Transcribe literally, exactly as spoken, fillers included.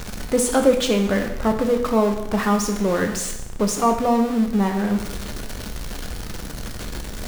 This other chamber, properly called the House of Lords, was oblong and narrow.